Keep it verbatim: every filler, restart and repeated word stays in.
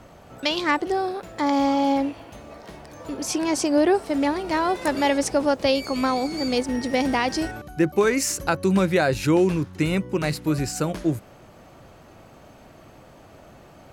Bem rápido, é... Sim, é seguro, foi bem legal. Foi a primeira vez que eu voltei com uma urna mesmo, de verdade. Depois, a turma viajou no tempo na exposição O